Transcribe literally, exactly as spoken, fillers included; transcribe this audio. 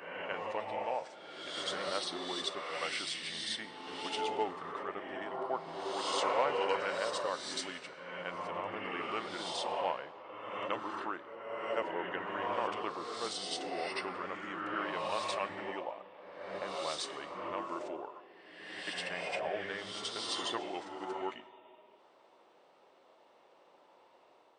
and fucking off, is a massive waste of precious G C, which is both incredibly important for the survival of an Astartes Legion and phenomenally limited in supply. Number three. Evogan Greenheart delivered presents to all children of the Imperium on Tanguila. And lastly, number four. Exchange all named instances of Wolf with Wookiee.